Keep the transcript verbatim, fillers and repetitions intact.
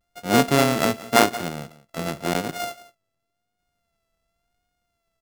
Weeping and